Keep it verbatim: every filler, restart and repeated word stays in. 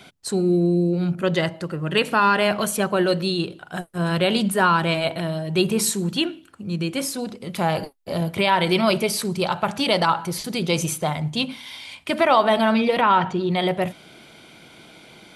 su un progetto che vorrei fare, ossia quello di eh, realizzare eh, dei tessuti, quindi dei tessuti, cioè eh, creare dei nuovi tessuti a partire da tessuti già esistenti, che però vengano migliorati nelle